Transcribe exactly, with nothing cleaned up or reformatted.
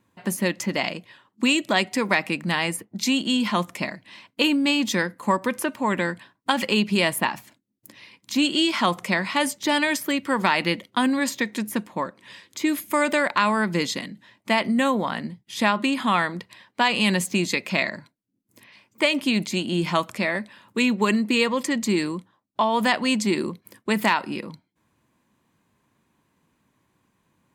episode today, we'd like to recognize G E Healthcare, a major corporate supporter of A P S F. G E Healthcare has generously provided unrestricted support to further our vision that no one shall be harmed by anesthesia care. Thank you, G E Healthcare. We wouldn't be able to do all that we do without you.